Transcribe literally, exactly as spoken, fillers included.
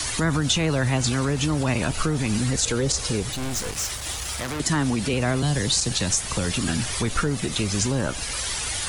Reverend Shaler has an original way of proving the historicity of Jesus. Every time we date our letters, suggests the clergyman, we prove that Jesus lived.